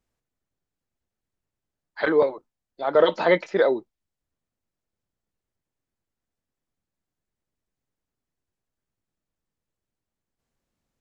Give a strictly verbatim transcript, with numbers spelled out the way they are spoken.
حلو قوي. يعني جربت حاجات كتير قوي.